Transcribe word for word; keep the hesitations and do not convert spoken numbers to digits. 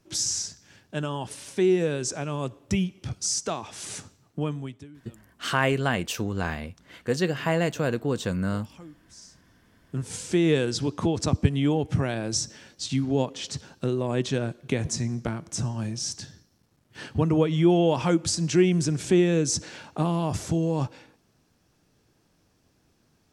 and our fears and our deep stuff when we do them. highlight 出来，可是这个 highlight 出来的过程呢 And fears were caught up in your prayers as you watched Elijah getting baptized. Wonder what your hopes and dreams and fears are for